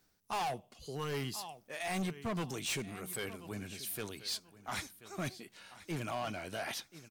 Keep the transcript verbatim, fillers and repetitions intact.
Oh, please. Oh, and you probably shouldn't refer to the women as fillies. Even I know that.